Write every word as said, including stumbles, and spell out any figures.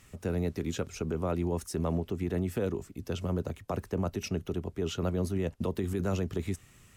Na terenie Tylicza przebywali łowcy mamutów i reniferów i też mamy taki park tematyczny, który po pierwsze nawiązuje do tych wydarzeń prehistorycznych,